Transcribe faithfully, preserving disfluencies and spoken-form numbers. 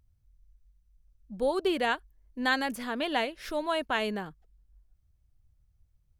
বৌদিরা নানা ঝামেলায় সময় পায় না।